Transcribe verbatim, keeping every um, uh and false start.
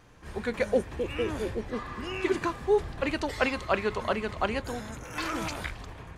オッケーオッケー。おおおおおお。来てくれか。おありがとうありがとうありがとうありがとうありがとう。